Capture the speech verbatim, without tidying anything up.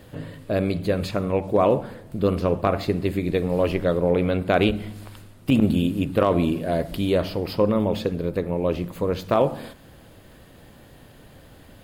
mitjançant el qual doncs, el Parc Científic i Tecnològic Agroalimentari tingui i trobi aquí a Solsona, amb el Centre Tecnològic Forestal,